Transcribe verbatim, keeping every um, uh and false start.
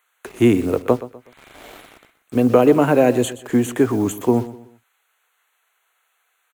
Helper. Men Bali Maharajas kyske hustru